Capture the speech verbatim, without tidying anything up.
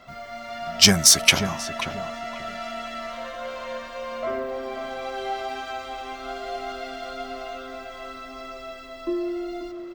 جنس کلام.